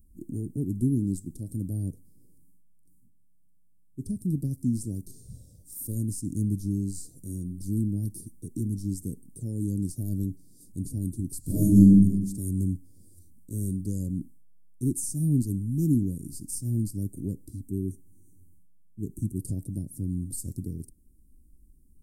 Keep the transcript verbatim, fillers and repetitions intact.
Well, what we're doing is we're talking about we're talking about these like fantasy images and dreamlike images that Carl Jung is having and trying to explain them and understand them. And um, and it sounds in many ways, it sounds like what people what people talk about from psychedelic